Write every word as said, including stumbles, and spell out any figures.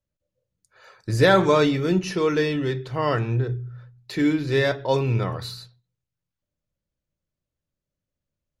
They were eventually returned to their owners.